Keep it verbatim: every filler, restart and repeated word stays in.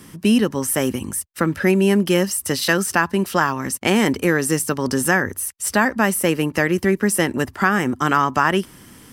Beatable savings. From premium gifts to show-stopping flowers and irresistible desserts. Start by saving thirty-three percent with Prime on all body